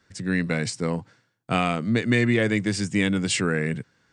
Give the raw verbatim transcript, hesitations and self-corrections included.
to Green Bay still. Uh, m- maybe I think this is the end of the charade.